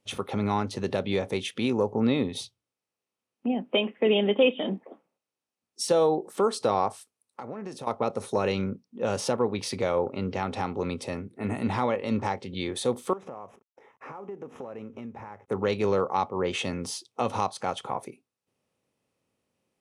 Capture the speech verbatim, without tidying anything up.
for coming on to the W F H B Local News. Yeah, thanks for the invitation. So first off, I wanted to talk about the flooding uh, several weeks ago in downtown Bloomington and, and how it impacted you. So first off, how did the flooding impact the regular operations of Hopscotch Coffee?